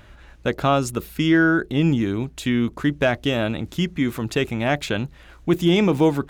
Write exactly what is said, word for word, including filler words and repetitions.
that cause the fear in you to creep back in and keep you from taking action with the aim of overcoming